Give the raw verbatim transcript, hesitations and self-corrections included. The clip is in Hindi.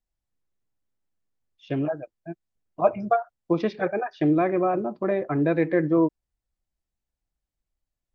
शिमला चलते हैं। और इस बार कोशिश करते हैं ना, शिमला के बाद ना थोड़े अंडररेटेड जो